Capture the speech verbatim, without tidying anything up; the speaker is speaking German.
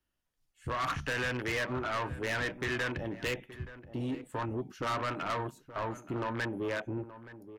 Schwachstellen werden auf Wärmebildern entdeckt, die von Hubschraubern aus aufgenommen werden.